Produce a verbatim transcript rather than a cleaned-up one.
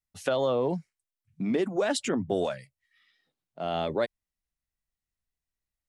fellow Midwestern boy. Uh, right